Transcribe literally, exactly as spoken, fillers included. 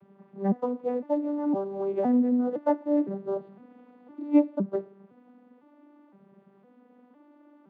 La confianza y un amor muy grande no de parte de los dos. Y esto pues